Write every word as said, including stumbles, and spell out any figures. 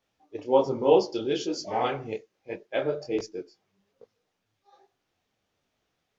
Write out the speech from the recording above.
It was the most delicious wine he had ever tasted.